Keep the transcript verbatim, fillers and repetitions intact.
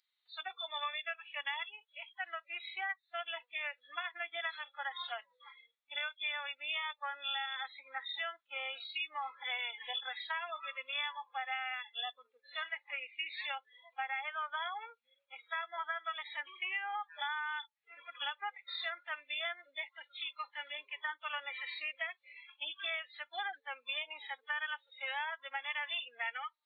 Nosotros como gobierno regional, estas noticias son las que más nos llenan el corazón. Creo que hoy día con la asignación que hicimos eh, del rezago que teníamos para la construcción de este edificio para Edo Down, estamos dándole sentido a la protección también de estos chicos también que tanto lo necesitan y que se puedan también insertar a la sociedad de manera digna, ¿no?